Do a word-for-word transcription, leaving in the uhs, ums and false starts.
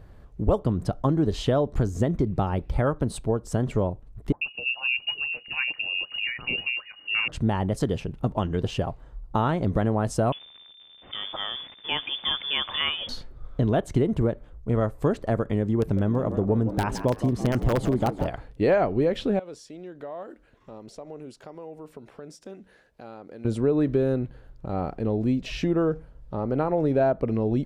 Welcome to Under the Shell, presented by Terrapin Sports Central. The Madness edition of Under the Shell. I am Brendan Weissel. And let's get into it. We have our first ever interview with a member of the women's basketball team. Sam, tell us who we got there. Yeah, we actually have a senior guard, um, someone who's coming over from Princeton um, and has really been uh, an elite shooter. Um, and not only that, but an elite